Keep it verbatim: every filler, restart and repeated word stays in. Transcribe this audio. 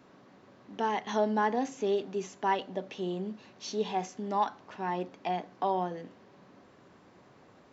but her mother said despite the pain she has not cried at all